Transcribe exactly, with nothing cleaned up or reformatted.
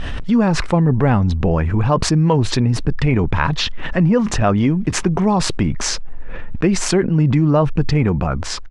You ask Farmer Brown's boy who helps him most in his potato patch, and he'll tell you it's the grosbeaks. They certainly do love potato bugs.